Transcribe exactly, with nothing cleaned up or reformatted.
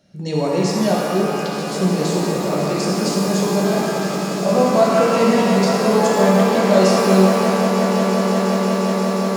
नेवाड़ा, इसमें आपको शून्य सौ होता है, देख सकते शून्य सौ होता है। अब हम बात करते हैं